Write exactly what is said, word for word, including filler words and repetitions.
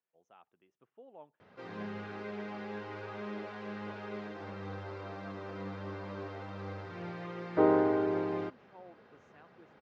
after this. Before long...